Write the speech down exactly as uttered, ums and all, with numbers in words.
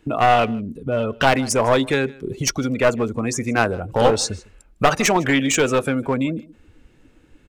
غریزه هایی که هیچ کدوم دیگه از بازیکن‌های سیتی ندارن. خب وقتی شما گریلیش رو اضافه میکنین